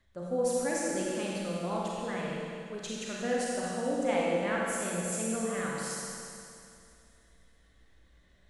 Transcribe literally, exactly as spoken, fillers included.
The horse presently came to a large plain, which he traversed the whole day without seeing a single house.